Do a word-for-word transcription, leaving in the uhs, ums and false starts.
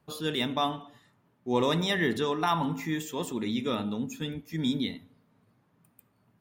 斯联邦沃罗涅日州拉蒙区所属的一个农村居民点。